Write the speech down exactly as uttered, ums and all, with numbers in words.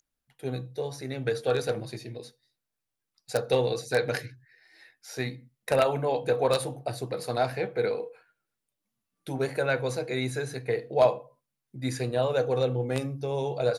Todos tienen vestuarios hermosísimos. O sea, todos. O sea, sí, cada uno de acuerdo a su, a su personaje, pero tú ves cada cosa que dices es que, wow, diseñado de acuerdo al momento, a la